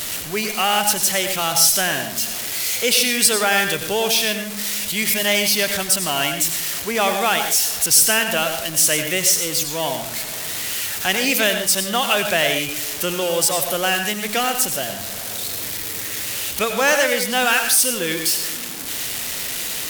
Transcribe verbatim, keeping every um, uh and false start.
We are to take our stand. Issues around abortion, euthanasia come to mind. We are right to stand up and say this is wrong, and even to not obey the laws of the land in regard to them. But where there is no absolute